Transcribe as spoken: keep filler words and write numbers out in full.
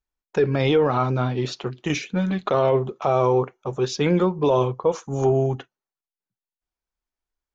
The Majorana is traditionally carved out of a single block of wood.